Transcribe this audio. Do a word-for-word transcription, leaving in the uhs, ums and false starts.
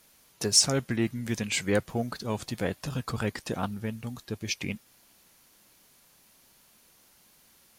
Deshalb legen wir den Schwerpunkt auf die weitere korrekte Anwendung der bestehenden